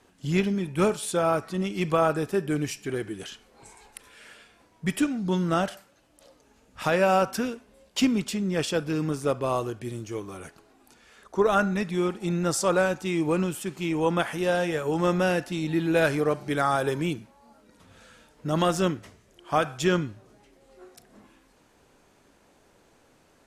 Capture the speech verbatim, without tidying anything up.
yirmi dört saatini ibadete dönüştürebilir. Bütün bunlar hayatı kim için yaşadığımızla bağlı birinci olarak. Kur'an ne diyor? İnne salati ve nusuki ve mahyaya ve memati lillahi rabbil alemin. Namazım, haccım,